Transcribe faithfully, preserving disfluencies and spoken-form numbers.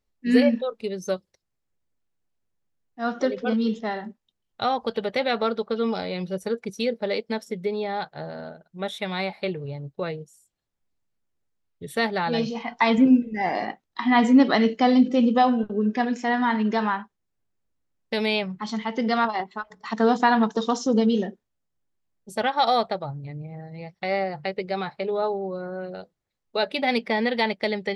زي امم. التركي بالظبط. هو يعني التركي برضو جميل فعلا. اه كنت بتابع برضو كذا م- يعني مسلسلات كتير، فلقيت نفس الدنيا آه ماشية معايا حلو يعني كويس، سهل عليا. ماشي، إح- عايزين آه، احنا عايزين نبقى نتكلم تاني بقى ونكمل كلام عن الجامعة، تمام. عشان حياة الجامعة هتبقى فعلا ما بتخلصش وجميلة. بصراحة اه طبعا يعني هي حياة حياة الجامعة حلوة و... واكيد هنك... هنرجع نتكلم تاني